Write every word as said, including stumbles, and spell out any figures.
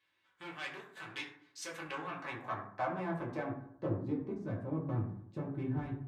Hưng Hoài Đức khẳng định sẽ phấn đấu hoàn thành khoảng tám mươi hai phần trăm tổng diện tích giải phóng mặt bằng trong quý hai